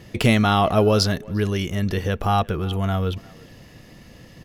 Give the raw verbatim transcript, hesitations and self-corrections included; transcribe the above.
it came out, I wasn't really into hip hop. It was when I was